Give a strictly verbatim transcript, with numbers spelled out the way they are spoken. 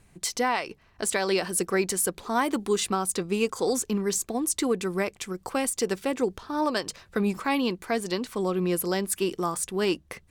Today, Australia has agreed to supply the Bushmaster vehicles in response to a direct request to the federal parliament from Ukrainian President Volodymyr Zelensky last week.